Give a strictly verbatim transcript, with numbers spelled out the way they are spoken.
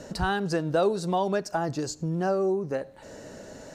Sometimes in those moments, I just know that